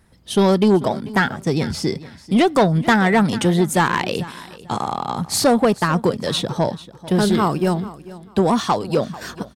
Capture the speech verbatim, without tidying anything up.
说例如拱大这件事，你觉得拱大让你就是在呃社会打滚的时候，就是很好用，多好用。